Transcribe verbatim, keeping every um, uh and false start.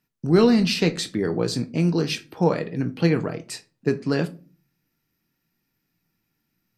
William Shakespeare was an English poet and playwright that lived